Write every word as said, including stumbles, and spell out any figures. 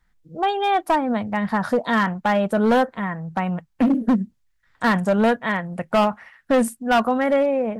ไม่แน่ใจเหมือนกันค่ะคืออ่านไปจนเลิกอ่านไปเหมือนอ่านจนเลิกอ่านแต่ก็คือเราก็ไม่ได้